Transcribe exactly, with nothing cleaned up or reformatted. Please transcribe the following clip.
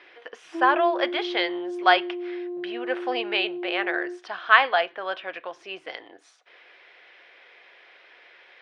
subtle additions like beautifully made banners to highlight the liturgical seasons.